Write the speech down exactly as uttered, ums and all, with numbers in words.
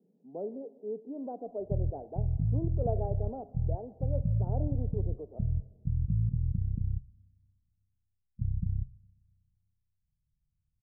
मैले एटीएमबाट पैसा निकाल्दा शुल्क लगाएकामा ब्याङ्कसँग साह्रै रिस उठेको छ।